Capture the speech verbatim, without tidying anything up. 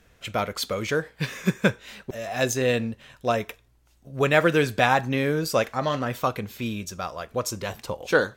about exposure. As in, like, whenever there's bad news, like, I'm on my fucking feeds about, like, what's the death toll? Sure.